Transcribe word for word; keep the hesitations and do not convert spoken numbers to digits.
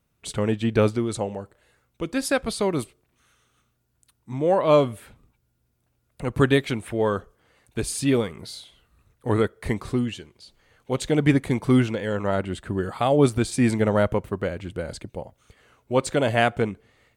Tony G does do his homework. But this episode is more of a prediction for the ceilings or the conclusions. What's going to be the conclusion of Aaron Rodgers' career? How is this season going to wrap up for Badgers basketball? What's going to happen